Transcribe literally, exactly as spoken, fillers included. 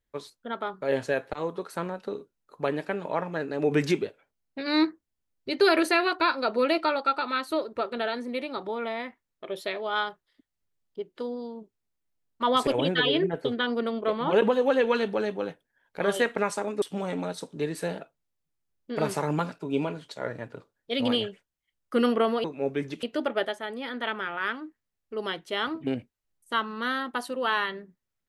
Terus Kenapa? kayak yang saya tahu tuh ke sana tuh kebanyakan orang main naik mobil jeep ya. Mm-mm. Itu harus sewa, Kak. Nggak boleh kalau kakak masuk bawa kendaraan sendiri, nggak boleh. Harus sewa. Gitu. Mau aku Sewanya udah ceritain gimana tuh? tentang Gunung Ya, Bromo? boleh, boleh, boleh, boleh, boleh, boleh. Karena Oh, saya iya. penasaran tuh semua yang masuk. Jadi saya Mm-mm. penasaran banget tuh gimana tuh caranya tuh Jadi gini, semuanya. Gunung Bromo Tuh mobil jeep. itu perbatasannya antara Malang, Lumajang, Hmm. sama Pasuruan.